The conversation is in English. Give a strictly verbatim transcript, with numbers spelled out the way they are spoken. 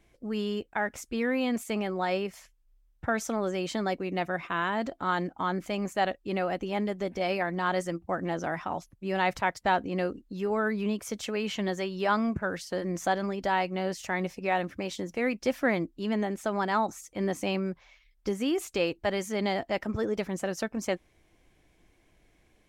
we are experiencing in life personalization like we've never had on on things that, you know, at the end of the day are not as important as our health. You and I have talked about, you know, your unique situation as a young person suddenly diagnosed, trying to figure out information is very different even than someone else in the same disease state, but is in a, a completely different set of circumstances.